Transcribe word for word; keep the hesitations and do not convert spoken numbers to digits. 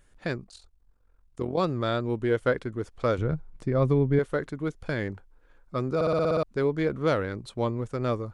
Hence, the one man will be affected with pleasure, the other will be affected with pain, and uh, they will be at variance one with another.